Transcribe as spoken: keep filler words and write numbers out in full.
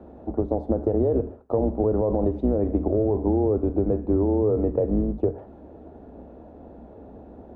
Donc au sens matériel, comme on pourrait le voir dans les films avec des gros robots de deux mètres de haut, métalliques.